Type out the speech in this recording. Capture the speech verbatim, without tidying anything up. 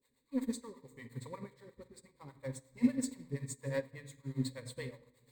historical figures. I want to make sure to put this in context. Emmett is convinced that its ruse has failed.